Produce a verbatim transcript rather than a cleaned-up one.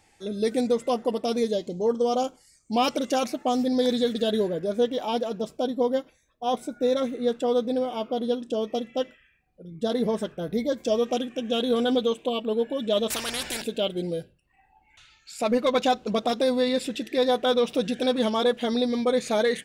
लेकिन दोस्तों आपको बता दिया जाए कि बोर्ड द्वारा मात्र चार से पाँच दिन में ये रिजल्ट जारी होगा। जैसे कि आज दस तारीख हो गया, आपसे तेरह या चौदह दिन में आपका रिजल्ट चौदह तारीख तक जारी हो सकता है। ठीक है, चौदह तारीख तक जारी होने में दोस्तों आप लोगों को ज़्यादा समय नहीं, तीन से चार दिन में। सभी को बचा बताते हुए ये सूचित किया जाता है दोस्तों, जितने भी हमारे फैमिली मेम्बर सारे